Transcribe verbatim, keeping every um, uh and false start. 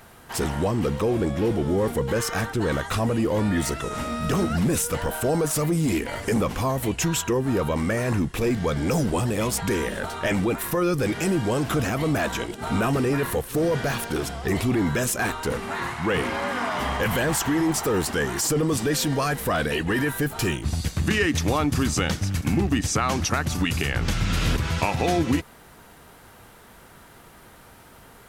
has won the Golden Globe Award for Best Actor in a Comedy or Musical. Don't miss the performance of a year in the powerful true story of a man who played what no one else dared and went further than anyone could have imagined. Nominated for four BAFTAs, including Best Actor, Ray. Advanced screenings Thursday, cinemas nationwide Friday, rated fifteen. V H one presents Movie Soundtracks Weekend. A whole week.